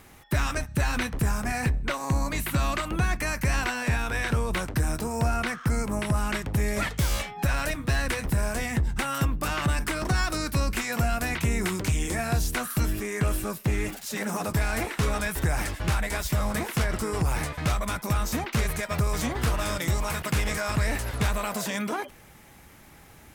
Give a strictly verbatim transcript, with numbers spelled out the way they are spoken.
ダメダメダメ脳みその中からやめろバカとあめくも割れてダリンベベダリン半端なくラブときらめき浮き出したスフィロソフィー死ぬほどかい上目遣い何がしかにフェルくらいバブマック乱心気づけば同時この世に生まれた君があれやたらとしんどい